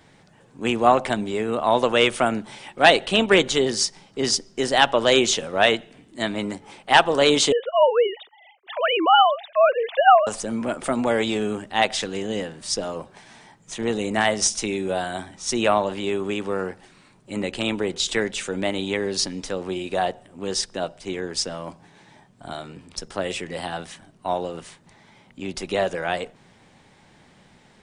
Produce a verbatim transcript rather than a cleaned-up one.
We welcome you all the way from, right, Cambridge is is is Appalachia, right? I mean, Appalachia is always twenty miles farther south from where you actually live. So it's really nice to uh, see all of you. We were in the Cambridge church for many years until we got whisked up here. So um, it's a pleasure to have all of you together. I